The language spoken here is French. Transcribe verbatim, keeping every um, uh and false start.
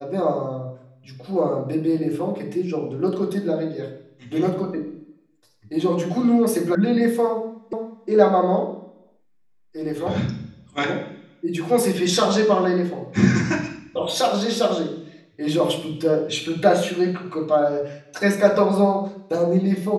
avait un, du coup un bébé éléphant qui était genre de l'autre côté de la rivière, de Mhm. notre côté. Et genre, du coup, nous, on s'est plaint l'éléphant et la maman, éléphant, Ouais. pardon. Et du coup, on s'est fait charger par l'éléphant. Genre, chargé, chargé. Et genre, je peux te- je peux t'assurer que, que t'as treize quatorze ans, t'as un éléphant